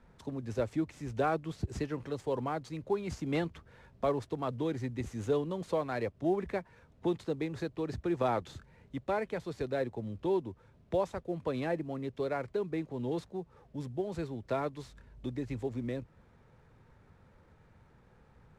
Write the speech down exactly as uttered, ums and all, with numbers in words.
como desafio que esses dados sejam transformados em conhecimento para os tomadores de decisão, não só na área pública, quanto também nos setores privados. E para que a sociedade como um todo possa acompanhar e monitorar também conosco os bons resultados do desenvolvimento